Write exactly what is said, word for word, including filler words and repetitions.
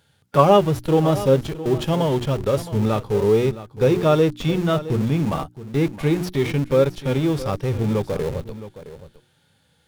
કાળા વસ્ત્રોમાં સજ્જ ઓછામાં ઓછા દસ હુમલાખોરોએ ગઈકાલે ચીનના કુનમિંગમાં એક ટ્રેન સ્ટેશન પર છરીઓ સાથે હુમલો કર્યો હતો.